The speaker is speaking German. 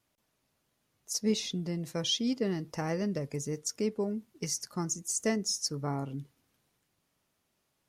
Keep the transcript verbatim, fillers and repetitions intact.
Zwischen den verschiedenen Teilen der Gesetzgebung ist Konsistenz zu wahren.